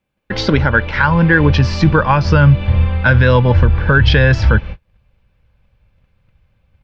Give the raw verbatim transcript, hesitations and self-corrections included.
So we have our calendar, which is super awesome, available for purchase for